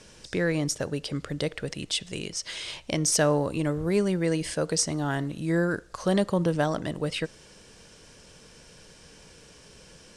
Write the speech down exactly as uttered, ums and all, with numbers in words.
experience that we can predict with each of these. And so, you know, really, really focusing on your clinical development with your